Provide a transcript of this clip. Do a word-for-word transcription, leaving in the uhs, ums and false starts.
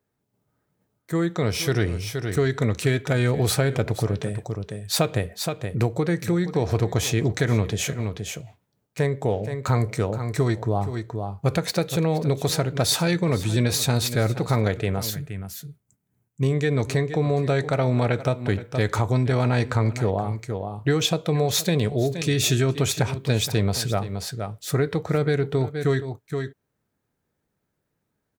教育の種類、教育の形態を抑えたところで、さて、さて、どこで教育を施し受けるのでしょう。健康、環境、教育は、私たちの残された最後のビジネスチャンスであると考えています。人間の健康問題から生まれたと言って過言ではない環境は、両者ともすでに大きい市場として発展していますが、それと比べると教育、教育